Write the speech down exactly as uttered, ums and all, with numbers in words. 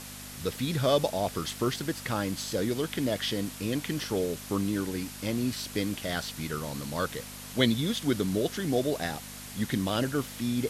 The Feed Hub offers first-of-its-kind cellular connection and control for nearly any spin cast feeder on the market. When used with the Moultrie mobile app, you can monitor feed